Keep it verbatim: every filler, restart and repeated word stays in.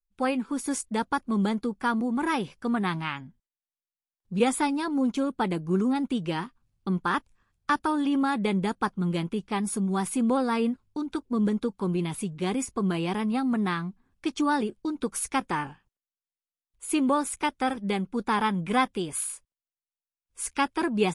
poin khusus dapat membantu kamu meraih kemenangan. Biasanya muncul pada gulungan tiga, empat, atau lima dan dapat menggantikan semua simbol lain untuk membentuk kombinasi garis pembayaran yang menang, kecuali untuk scatter. Simbol scatter dan putaran gratis. Scatter biasa